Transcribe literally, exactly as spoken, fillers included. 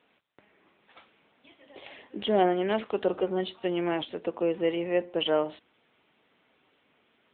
Джой, она немножко только, значит, понимаю, что такое заревет, пожалуйста.